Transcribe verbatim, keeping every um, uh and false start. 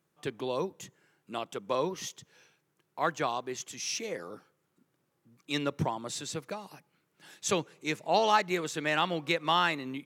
to gloat, not to boast. Our job is to share in the promises of God. So if all I did was say, man, I'm going to get mine, and